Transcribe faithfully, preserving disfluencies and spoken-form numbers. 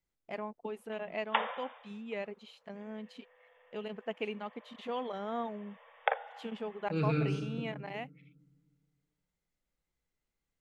Era uma coisa era uma utopia, era distante. Eu lembro daquele Nokia tijolão, tinha o jogo da Uhum. cobrinha, né.